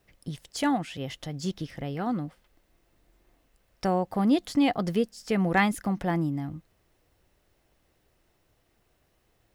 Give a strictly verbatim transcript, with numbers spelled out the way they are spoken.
i wciąż jeszcze dzikich rejonów, to koniecznie odwiedźcie Murańską Planinę.